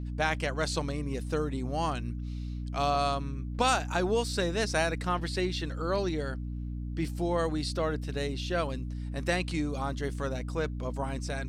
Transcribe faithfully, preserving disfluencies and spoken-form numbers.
back at WrestleMania thirty-one. Um, but I will say this. I had a conversation earlier before we started today's show, and, and thank you, Andre, for that clip of Ryan Satin